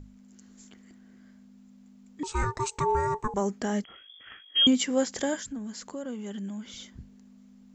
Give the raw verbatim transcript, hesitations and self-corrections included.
Жалко, что мало поболтать. Ничего страшного, скоро вернусь.